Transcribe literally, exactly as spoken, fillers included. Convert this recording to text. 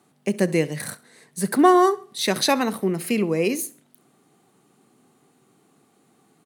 את הדרך. זה כמו שעכשיו אנחנו נפעיל ווייז,